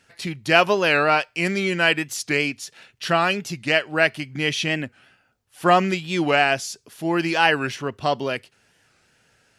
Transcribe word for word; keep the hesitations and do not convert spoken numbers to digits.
to De Valera in the United States, trying to get recognition from the U S for the Irish Republic.